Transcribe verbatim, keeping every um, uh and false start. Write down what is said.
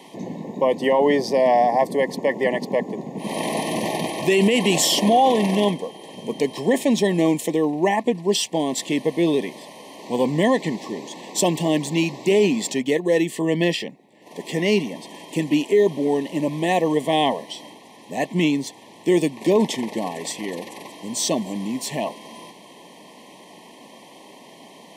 but you always uh, have to expect the unexpected. They may be small in number, but the Griffins are known for their rapid response capabilities. While American crews sometimes need days to get ready for a mission, the Canadians can be airborne in a matter of hours. That means they're the go-to guys here when someone needs help.